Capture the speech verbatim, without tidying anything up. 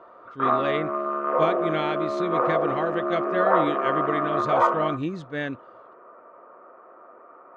three lane. But, you know, obviously with Kevin Harvick up there, you, everybody knows how strong he's been.